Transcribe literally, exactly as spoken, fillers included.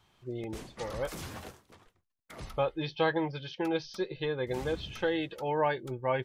the units for it. But these dragons are just going to sit here. They're going to be able to trade alright with rifles.